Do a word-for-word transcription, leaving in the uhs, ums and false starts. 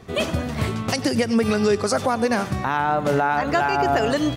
Anh tự nhận mình là người có giác quan thế nào? À là anh có là... cái, cái sự linh